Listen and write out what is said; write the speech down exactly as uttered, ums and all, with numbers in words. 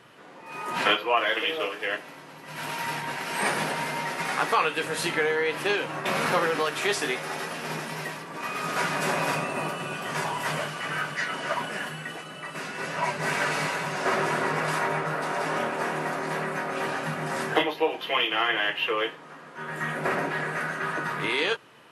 There's a lot of enemies over here. I found a different secret area too, covered with electricity. Almost level twenty-nine, actually. Yep.